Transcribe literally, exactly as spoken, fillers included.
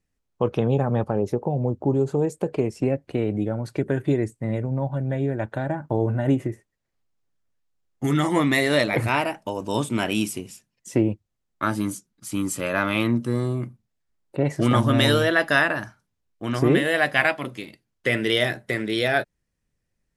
Porque mira, me pareció como muy curioso esta que decía que, digamos, ¿qué prefieres, tener un ojo en medio de la cara o dos narices? ¿Un ojo en medio de la cara o dos narices? Sí, Ah, sin- sinceramente, que eso un está ojo en medio de muy... la cara. Un ojo en medio ¿Sí? de la cara porque tendría, tendría